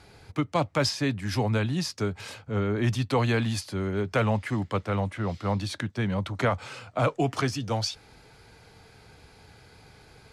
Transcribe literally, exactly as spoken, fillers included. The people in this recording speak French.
On ne peut pas passer du journaliste, euh, éditorialiste, euh, talentueux ou pas talentueux, on peut en discuter, mais en tout cas, à, au présidentiel.